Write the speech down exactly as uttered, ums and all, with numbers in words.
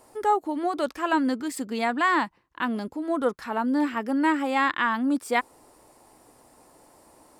नों गावखौ मदद खालामनो गोसो गैयाब्ला आं नोंखौ मदद खालामनो हागोन ना हाया आं मिथिया।